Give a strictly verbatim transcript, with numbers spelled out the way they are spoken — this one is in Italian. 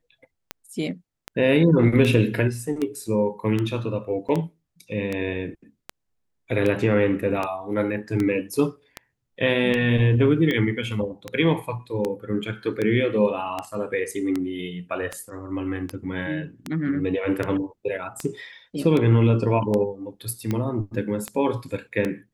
Sì. Eh, io invece il calisthenics l'ho cominciato da poco, eh, relativamente da un annetto e mezzo, e devo dire che mi piace molto. Prima ho fatto per un certo periodo la sala pesi, quindi palestra normalmente Mm, come mhm, mediamente fanno tutti i ragazzi, sì. solo che non la trovavo molto stimolante come sport perché